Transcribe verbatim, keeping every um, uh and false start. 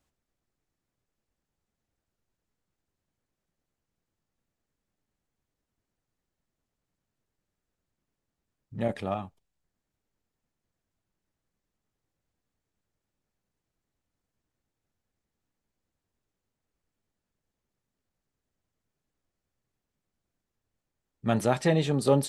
Ja, klar. Man sagt ja nicht umsonst